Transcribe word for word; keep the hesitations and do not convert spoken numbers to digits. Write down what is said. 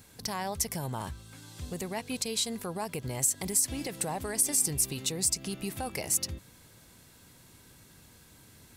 Tile Tacoma. With a reputation for ruggedness and a suite of driver assistance features to keep you focused,